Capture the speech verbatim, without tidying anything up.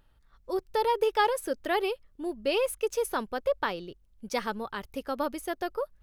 ଉତ୍ତରାଧିକାର ସୂତ୍ରରେ ମୁଁ ବେଶ୍ କିଛି ସମ୍ପତ୍ତି ପାଇଲି, ଯାହା ମୋ ଆର୍ଥିକ ଭବିଷ୍ୟତକୁ